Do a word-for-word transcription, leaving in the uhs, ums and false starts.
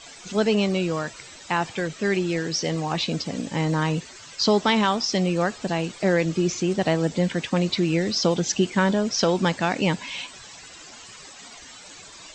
was living in New York after thirty years in Washington, and I sold my house in New York that I, or in D C that I lived in for twenty-two years, sold a ski condo, sold my car, you know.